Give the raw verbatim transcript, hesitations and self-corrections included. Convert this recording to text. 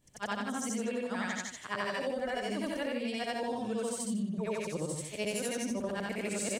Además, a la compra de determinados compuestos químicos. Eso es importante que lo sepan.